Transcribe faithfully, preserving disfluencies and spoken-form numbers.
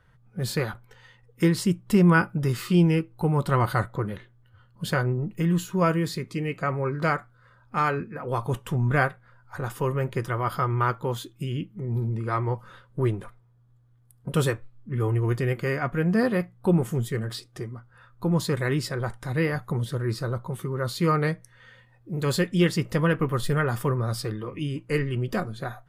O sea, el sistema define cómo trabajar con él. O sea, el usuario se tiene que amoldar al, o acostumbrar a la forma en que trabajan MacOS y, digamos, Windows. Entonces, lo único que tiene que aprender es cómo funciona el sistema, cómo se realizan las tareas, cómo se realizan las configuraciones. Entonces, y el sistema le proporciona la forma de hacerlo y es limitado. O sea,